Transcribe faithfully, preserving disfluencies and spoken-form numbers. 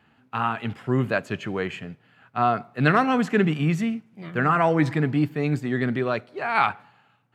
uh, improve that situation. Uh, and they're not always going to be easy. No. They're not always going to be things that you're going to be like, yeah,